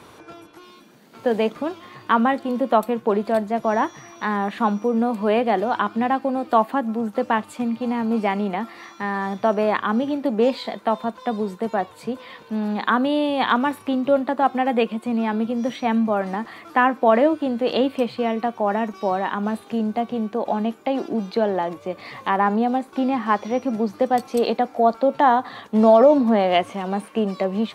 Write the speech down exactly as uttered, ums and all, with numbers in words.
তো দেখুন আমার কিন্তু ত্বকের পরিচর্যা করা সম্পূর্ণ হয়ে গেল। আপনারা কোনো তফাৎ বুঝতে পারছেন কি না আমি জানি না, তবে আমি কিন্তু বেশ তফাৎটা বুঝতে পারছি। আমি আমার স্কিন টোনটা তো আপনারা দেখেছেনই, আমি কিন্তু শ্যামবর্ণা, তারপরেও কিন্তু এই ফেসিয়ালটা করার পর আমার স্কিনটা কিন্তু অনেকটাই উজ্জ্বল লাগছে। আর আমি আমার স্কিনে হাত রেখে বুঝতে পারছি এটা কতটা নরম হয়ে গেছে আমার স্কিনটা। ভীষণ